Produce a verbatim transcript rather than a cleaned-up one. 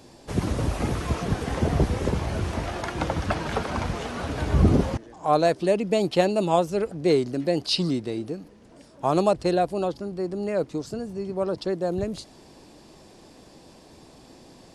Aletleri ben kendim hazır değildim. Ben Çili'deydim. Hanıma telefon açtım, dedim ne yapıyorsunuz? Dedi valla çay demlemiş.